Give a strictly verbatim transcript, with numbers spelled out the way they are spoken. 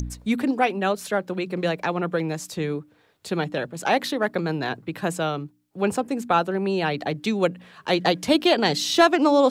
You can write notes throughout the week and be like, I want to bring this to to my therapist. I actually recommend that because um, when something's bothering me, I, I do what I, I take it and I shove it in a little